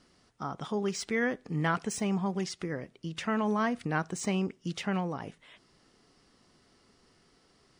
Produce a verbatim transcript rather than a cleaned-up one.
Uh, the Holy Spirit, not the same Holy Spirit. Eternal life, not the same eternal life.